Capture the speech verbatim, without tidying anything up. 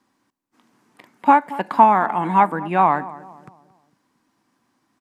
Park the car on Harvard Yard.